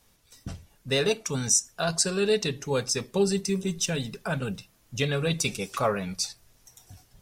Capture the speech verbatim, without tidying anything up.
The electrons are accelerated towards a positively charged anode, generating a current.